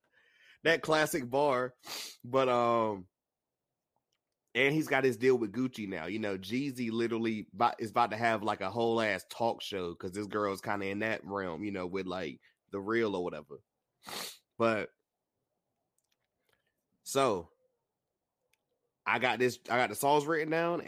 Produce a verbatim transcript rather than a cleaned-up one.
that classic bar. But um, and he's got his deal with Gucci now. You know, Jeezy literally is about to have like a whole ass talk show because this girl is kind of in that realm, you know, with like The Real or whatever. But so I got this, I got the songs written down,